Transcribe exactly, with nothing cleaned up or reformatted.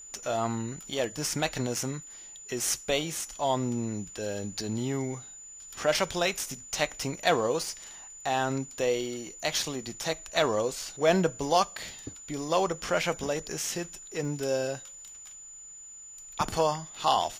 um, yeah, this mechanism is based on the, the new pressure plates detecting arrows, and they actually detect arrows when the block below the pressure plate is hit in the upper half.